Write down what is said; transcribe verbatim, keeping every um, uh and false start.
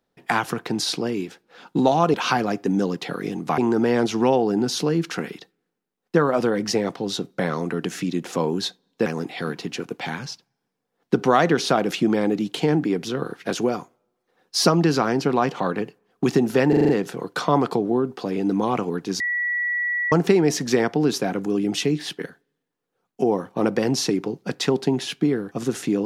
African slave. Law did highlight the military, inviting the man's role in the slave trade. There are other examples of bound or defeated foes, the violent heritage of the past. The brighter side of humanity can be observed as well. Some designs are lighthearted, with inventive or comical wordplay in the motto or design. One famous example is that of William Shakespeare, or on a bend sable, a tilting spear of the field